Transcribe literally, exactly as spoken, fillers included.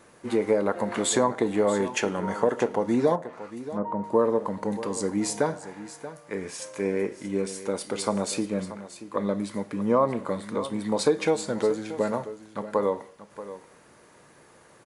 Llegué a la conclusión que yo he hecho lo mejor que he podido, no concuerdo con puntos de vista, este, y estas personas siguen con la misma opinión y con los mismos hechos, entonces bueno, no puedo